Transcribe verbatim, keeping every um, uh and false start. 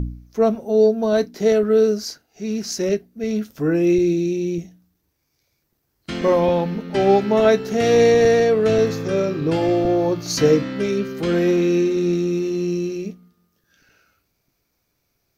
From all my terrors he set me free. From all my terrors the Lord set me free.